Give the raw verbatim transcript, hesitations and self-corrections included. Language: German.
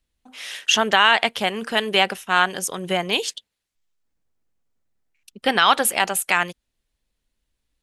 schon da erkennen können, wer gefahren ist und wer nicht. Genau, dass er das gar nicht